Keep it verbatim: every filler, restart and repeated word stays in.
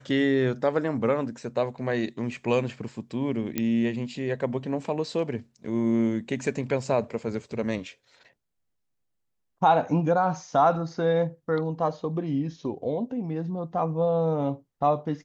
que eu tava lembrando que você tava com uma- uns planos para o futuro e a gente acabou que não falou sobre. O que que você tem pensado para fazer futuramente? Cara, engraçado você perguntar sobre isso. Ontem mesmo eu tava, tava